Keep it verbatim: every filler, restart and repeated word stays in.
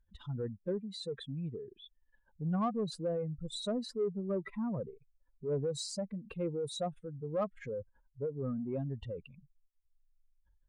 eight hundred thirty-six meters, the Nautilus lay in precisely the locality where this second cable suffered the rupture that ruined the undertaking.